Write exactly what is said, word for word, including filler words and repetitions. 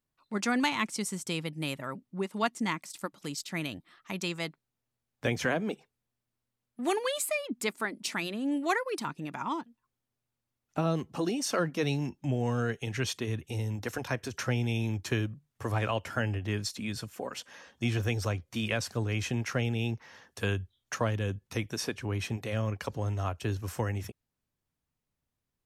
We're joined by Axios' David Nather with what's next for police training. Hi, David. Thanks for having me. When we say different training, what are we talking about? Um, police are getting more interested in different types of training to provide alternatives to use of force. These are things like de-escalation training to try to take the situation down a couple of notches before anything.